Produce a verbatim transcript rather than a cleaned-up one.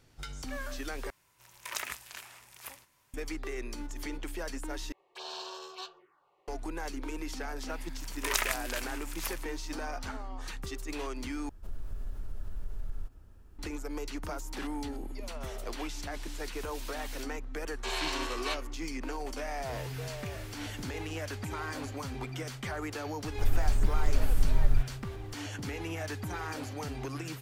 Sri Lanka. Evident, if into fear this shit. Ogunali mini shan, shafi cheating legal, and I know fish penshila cheating on you. Things that made you pass through. I wish I could take it all back and make better decisions. I loved you, you know that. Many other times when we get carried away with the fast life. Many other times when we leave